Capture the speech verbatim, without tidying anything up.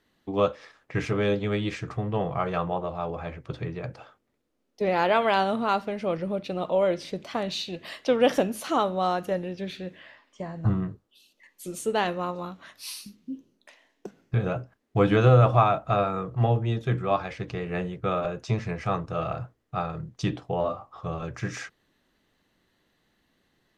如果只是为了因为一时冲动而养猫的话，我还是不推荐的。对呀，要不然的话，分手之后只能偶尔去探视，这不是很惨吗？简直就是天呐，嗯。子嗣代妈妈。对的，我觉得的话，呃，猫咪最主要还是给人一个精神上的，嗯、寄托和支持。